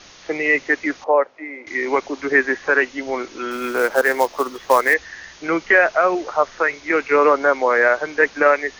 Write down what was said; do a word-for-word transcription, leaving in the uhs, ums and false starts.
سنیەکەتی پارتی وەکو دوو هێزی سەرەکی بوون هەرێما کوردستانê نوکە ئەو هەفسەنگیە جارا نەمایە هەندێک لانێ